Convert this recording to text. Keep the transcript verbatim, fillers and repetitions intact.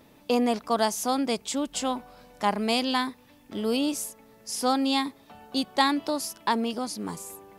en el corazón de Chucho, Carmela, Luis, Sonia y tantos amigos más.